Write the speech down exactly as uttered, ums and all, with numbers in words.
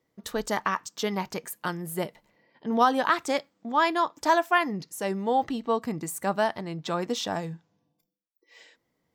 Twitter at GeneticsUnzip. And while you're at it, why not tell a friend so more people can discover and enjoy the show?